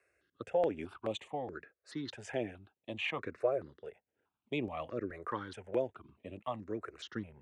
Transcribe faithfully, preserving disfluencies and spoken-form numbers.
A tall youth rushed forward, seized his hand, and shook it violently, meanwhile uttering cries of welcome in an unbroken stream.